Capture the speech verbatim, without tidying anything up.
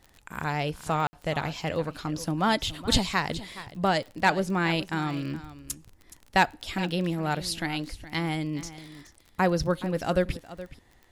I thought that I had overcome so much, which I had, but that was my, um, that kind of gave me a lot of strength, and I was working with other people.